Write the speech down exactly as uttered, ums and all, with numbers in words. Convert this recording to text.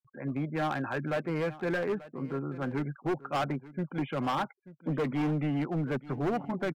Nvidia ein Halbleiterhersteller ist und das ist ein höchst hochgradig zyklischer Markt und da gehen die Umsätze hoch und da